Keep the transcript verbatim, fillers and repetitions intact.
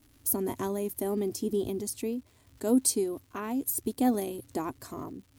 on the L A film and T V industry, go to i speak L A dot com.